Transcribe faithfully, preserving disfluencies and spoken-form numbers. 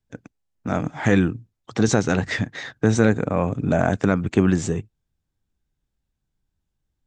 لا حلو. كنت لسه هسألك كنت لسه هسألك اه لا هتلعب بكيبل ازاي.